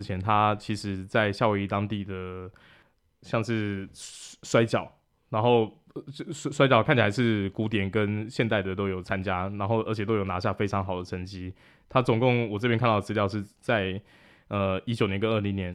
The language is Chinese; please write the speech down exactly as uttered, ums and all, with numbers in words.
之前他其实在夏威夷当地的像是摔跤，然后摔跤看起来是古典跟现代的都有参加，然后而且都有拿下非常好的成绩。他总共我这边看到的资料是在呃一九年跟二零年